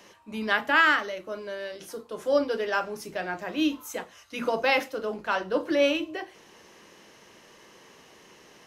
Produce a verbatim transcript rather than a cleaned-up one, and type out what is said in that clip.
di Natale con il sottofondo della musica natalizia ricoperto da un caldo plaid.